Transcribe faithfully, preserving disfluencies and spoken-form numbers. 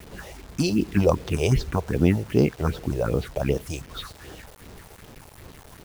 y lo que es propiamente los cuidados paliativos.